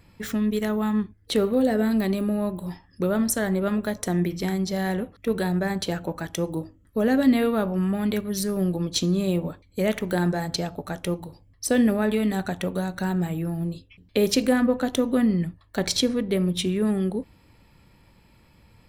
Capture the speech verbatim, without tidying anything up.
bifumbira wamu. Ky'oba olaba nga ne muwogo bwe bamusala ne bamugatta mu bijanjaalo tugamba nti ako katogo. Olaba ne bwe bwa mmonde buzungu mu kinyeebwa era tugamba nti ako katogo. So nno waliyo n'akatogo ak'amayuuni. Ekigambo katogo nno kati kivudde mu kiyungu